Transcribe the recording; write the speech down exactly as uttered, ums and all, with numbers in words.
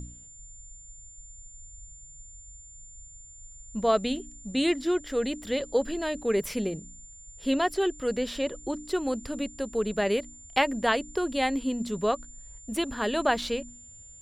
ববি বিরজূর চরিত্রে অভিনয় করেছিলেন, হিমাচল প্রদেশের উচ্চ মধ্যবিত্ত পরিবারের এক দায়িত্বজ্ঞানহীন যুবক যে ভালোবাসে